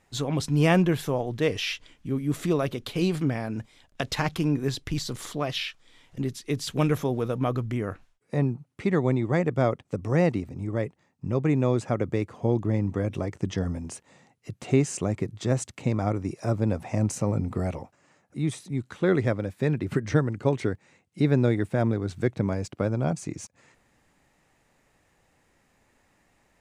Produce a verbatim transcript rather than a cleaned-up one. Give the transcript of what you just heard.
It's almost Neanderthal dish. You you feel like a caveman attacking this piece of flesh, and it's it's wonderful with a mug of beer. And Peter, when you write about the bread even, you write, nobody knows how to bake whole grain bread like the Germans. It tastes like it just came out of the oven of Hansel and Gretel. You, you clearly have an affinity for German culture, even though your family was victimized by the Nazis.